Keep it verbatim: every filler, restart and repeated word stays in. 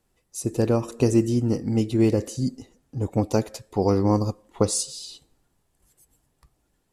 C'est alors qu'Azzedine Meguellatti le contacte pour rejoindre Poissy.